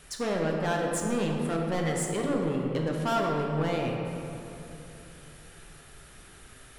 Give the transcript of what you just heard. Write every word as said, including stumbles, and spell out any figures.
Tuela got its name from Venice, Italy, in the following way.